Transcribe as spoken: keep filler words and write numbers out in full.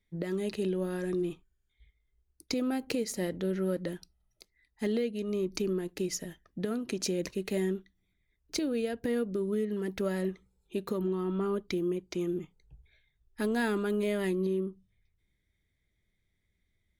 dange ki lworo ni. Tim ma kisa do Rwoda, alegi ni tim ma kisa dong kicel keken, ci wiya pe obiwil matwal i kom ng'o ma otime timi. Ang'a ma ng'eyo anyim.